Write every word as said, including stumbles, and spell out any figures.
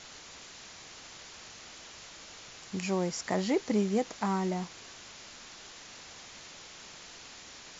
джой скажи привет аля